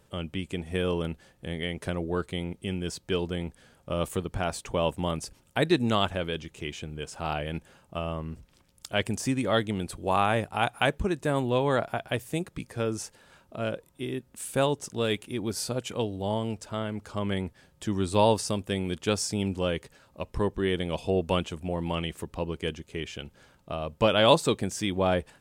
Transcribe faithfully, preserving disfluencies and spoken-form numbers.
on Beacon Hill and, and, and kind of working in this building uh, for the past twelve months, I did not have education this high. And um, I can see the arguments why. I, I put it down lower, I, I think because uh, it felt like it was such a long time coming to resolve something that just seemed like appropriating a whole bunch of more money for public education. Uh, but I also can see why